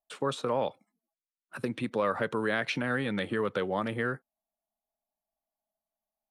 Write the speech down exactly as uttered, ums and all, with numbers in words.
It's worse at all. I think people are hyper-reactionary and they hear what they want to hear.